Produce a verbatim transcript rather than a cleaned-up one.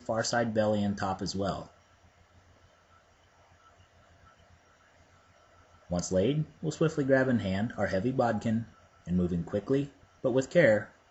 far side belly and top as well. Once laid, we'll swiftly grab in hand our heavy bodkin and moving quickly but with care,